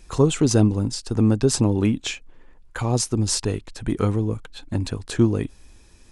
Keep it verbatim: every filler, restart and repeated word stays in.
close resemblance to the medicinal leech caused the mistake to be overlooked until too late.